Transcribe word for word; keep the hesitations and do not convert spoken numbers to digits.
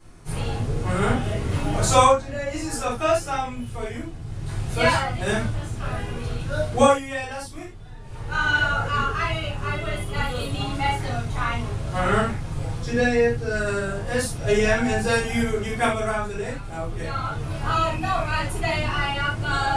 Uh-huh. So today, is this the first time for you? First, yeah, this yeah. is the first time for me. Were you here last week? Uh, uh, I, I was uh, in the Ambassador of China. Uh-huh. Today at uh, eight A M and then you, you come around today? Okay. No, uh, no uh, today I have... Uh,